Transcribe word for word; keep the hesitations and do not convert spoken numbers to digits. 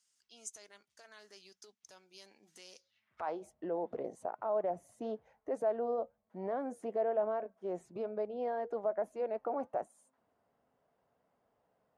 Instagram, canal de YouTube también de País Lobo Prensa. Ahora sí, te saludo, Nancy Carola Márquez. Bienvenida de tus vacaciones, ¿cómo estás?